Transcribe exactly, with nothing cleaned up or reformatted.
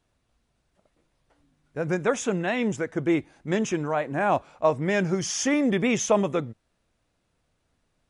There's some names that could be mentioned right now of men who seem to be some of the